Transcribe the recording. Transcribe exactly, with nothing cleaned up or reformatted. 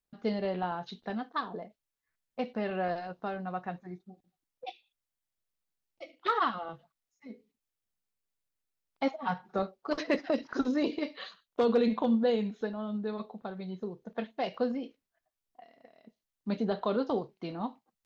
mantenere la città natale e per eh, fare una vacanza di sud. Eh, Ah, sì, esatto, così tolgo le incombenze, no? Non devo occuparmi di tutto. Perfetto, così eh, metti d'accordo tutti, no?